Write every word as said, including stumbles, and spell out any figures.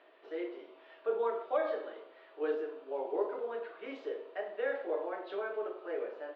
safety, but more importantly, was more workable and cohesive, and therefore more enjoyable to play with. And